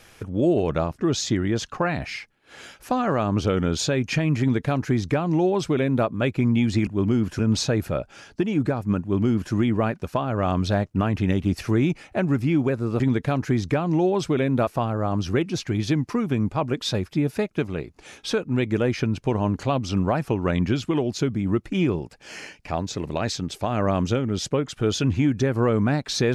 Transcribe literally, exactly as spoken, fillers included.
at Ward after a serious crash. Firearms owners say changing the country's gun laws will end up making New Zealand will move to them safer. The new government will move to rewrite the Firearms Act nineteen eighty-three and review whether the, the country's gun laws will end up firearms registries improving public safety effectively. Certain regulations put on clubs and rifle ranges will also be repealed. Council of Licensed Firearms Owners spokesperson Hugh Devereux Max says